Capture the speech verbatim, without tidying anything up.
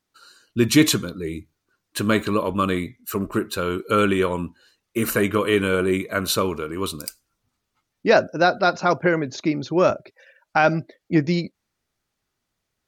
legitimately to make a lot of money from crypto early on if they got in early and sold early, wasn't it? Yeah, that that's how pyramid schemes work. Um, you know, the